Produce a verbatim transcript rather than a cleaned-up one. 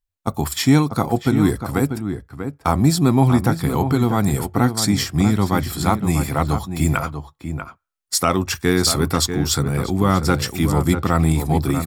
ako včielka opeľuje kvet a my sme mohli také opeľovanie v praxi šmírovať v zadných radoch kina. Staručké, svetaskúsené uvádzačky vo vypraných modrých